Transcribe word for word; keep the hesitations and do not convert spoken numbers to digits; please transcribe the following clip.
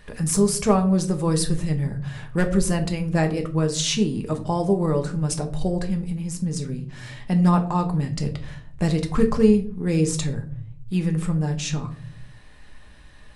And so strong was the voice within her, representing that it was she of all the world who must uphold him in his misery, and not augment it, that it quickly raised her, even from that shock.